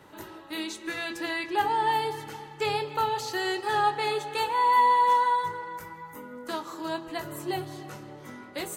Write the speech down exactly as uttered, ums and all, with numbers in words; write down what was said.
Ich spürte gleich, den Burschen hab ich gern, doch plötzlich